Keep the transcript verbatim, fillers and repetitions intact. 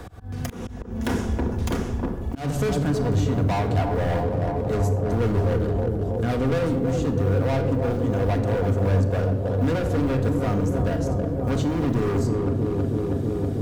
Now, the first principle to shooting a bobcat wall is the way you hold it. Now, the way you should do it, a lot of people, you know, like to hold different ways, but middle finger to thumb is the best. What you need to do is